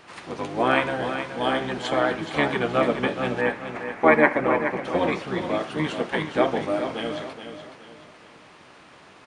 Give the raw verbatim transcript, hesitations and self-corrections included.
with a liner lined inside. You can't get another mitten in there. Quite economical, twenty-three bucks. We used to pay double that when I was a kid.